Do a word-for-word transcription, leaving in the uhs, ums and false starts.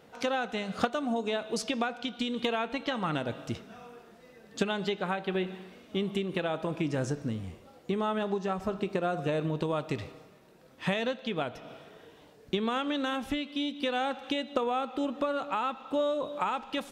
क़िराअतें ख़त्म हो गया, उसके बाद की तीन क़िराअतें क्या माना रखती? चुनांचे कहा कि भाई इन तीन क़िराअतों की इजाज़त नहीं है। इमाम अबू जाफ़र की क़िराअत गैर मुतवातिर है। हैरत की बात है, इमाम नाफ़ी की क़िराअत के तवातुर पर आपको आपके